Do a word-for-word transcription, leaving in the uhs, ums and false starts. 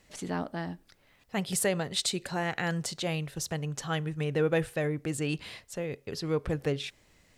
is out there. Thank you so much to Claire and to Jane for spending time with me. They were both very busy, so it was a real privilege.